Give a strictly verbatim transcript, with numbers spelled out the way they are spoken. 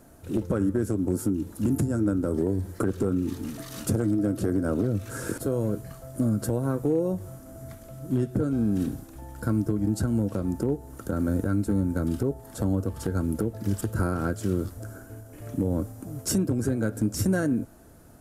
오빠 입에서 무슨 민트향 난다고 그랬던 촬영 현장 기억이 나고요. 저, 어, 저하고 일 편 감독 윤창모 감독, 그 다음에 양종현 감독, 정어덕재 감독 이렇게 다 아주 뭐 친동생 같은 친한